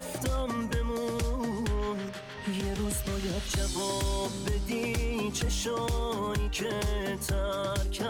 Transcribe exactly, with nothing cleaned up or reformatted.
رفتم بمون. یه روز باید جواب بدی چشایی که ترکم